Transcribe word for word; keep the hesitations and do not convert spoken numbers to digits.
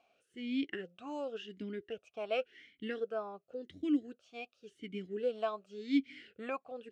C'est à Dourges, dans le Pas-de-Calais, lors d'un contrôle routier qui s'est déroulé lundi. Le conducteur